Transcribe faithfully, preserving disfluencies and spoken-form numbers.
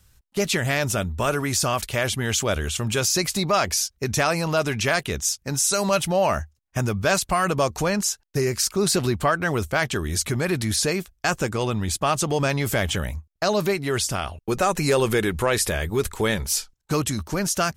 Get your hands on buttery soft cashmere sweaters from just sixty bucks, Italian leather jackets, and so much more. And the best part about Quince, they exclusively partner with factories committed to safe, ethical, and responsible manufacturing. Elevate your style without the elevated price tag with Quince. Go to quince dot